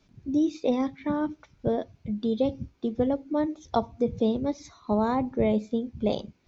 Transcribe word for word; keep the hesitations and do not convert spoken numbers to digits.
These aircraft were direct developments of the famous Howard Racing plane.